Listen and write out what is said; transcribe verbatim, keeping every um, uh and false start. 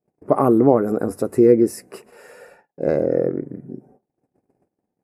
på allvar en, en strategisk eh,